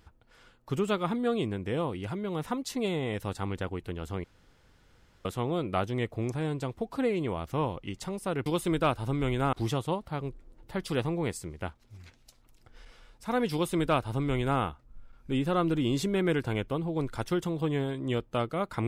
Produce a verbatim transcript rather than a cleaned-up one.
구조자가 한 명이 있는데요. 이 한 명은 삼 층에서 잠을 자고 있던 여성이 여성은 나중에 공사 현장 포크레인이 와서 이 창살을 죽었습니다. 다섯 명이나 부셔서 탈, 탈출에 성공했습니다. 사람이 죽었습니다. 다섯 명이나. 근데 이 사람들이 인신매매를 당했던 혹은 가출 청소년이었다가 감